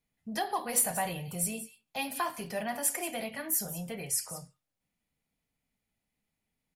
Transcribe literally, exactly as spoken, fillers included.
Dopo questa parentesi, è infatti tornata a scrivere canzoni in tedesco.